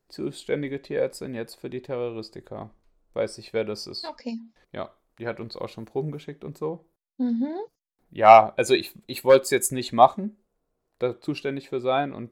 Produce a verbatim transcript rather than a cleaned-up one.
zuständige Tierärztin jetzt für die Terroristika. Weiß ich, wer das ist. Okay. Ja, die hat uns auch schon Proben geschickt und so. Mhm. Ja, also ich, ich wollte es jetzt nicht machen, da zuständig für sein und